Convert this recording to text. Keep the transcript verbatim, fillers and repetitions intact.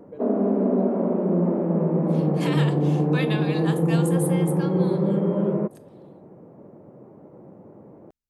Bueno, en las causas es como un